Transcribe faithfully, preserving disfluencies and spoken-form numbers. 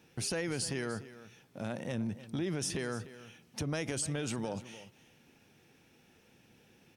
save us here uh, and leave us here to make us miserable.